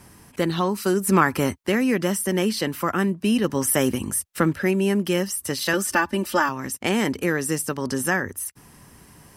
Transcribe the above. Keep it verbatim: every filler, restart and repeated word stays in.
than Whole Foods Market. They're your destination for unbeatable savings, from premium gifts to show-stopping flowers and irresistible desserts.